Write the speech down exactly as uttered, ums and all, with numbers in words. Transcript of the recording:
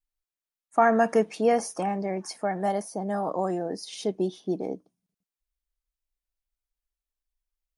Pharmacopoeia standards for medicinal oils should be heeded.